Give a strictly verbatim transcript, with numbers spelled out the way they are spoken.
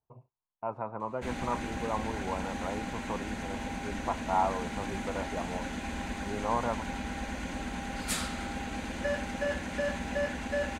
O sea, se nota que es una película muy buena, trae esos orígenes, el pasado, esas historias de amor. Y no, realmente